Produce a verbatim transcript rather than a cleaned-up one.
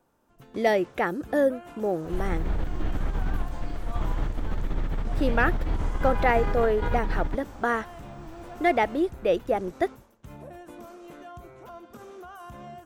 Lời cảm ơn muộn màng. Khi Mark, con trai tôi đang học lớp ba, nó đã biết để dành tất